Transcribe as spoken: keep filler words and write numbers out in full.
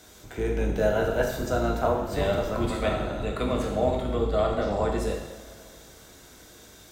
Okay, denn der Rest von seiner Taubenzucht. Ja, gut, ich meine, da können wir uns ja morgen drüber unterhalten, aber heute ist er